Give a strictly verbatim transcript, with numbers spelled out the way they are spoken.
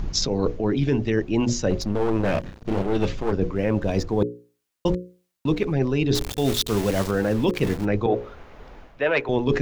or or even their insights, knowing that, you know, we're the For the Gram guys going, look, look at my latest post or whatever, and I look at it and I go, then I go and look at